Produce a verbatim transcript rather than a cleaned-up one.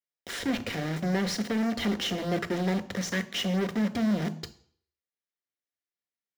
flicker of merciful intention amid relentless action would redeem it.